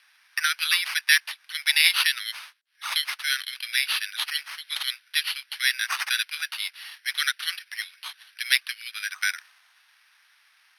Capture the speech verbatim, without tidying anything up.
And I believe with that combination of software and automation, the strong focus on digital twin and sustainability, we're going to contribute to make the world a little better.